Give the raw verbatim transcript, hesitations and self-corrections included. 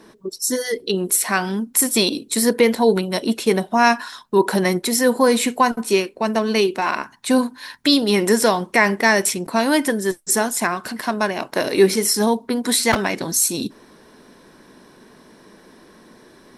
是隐藏自己就是变透明的一天的话，我可能就是会去逛街逛到累吧，就避免这种尴尬的情况，因为真的只是要想要看看罢了的，有些时候并不是要买东西。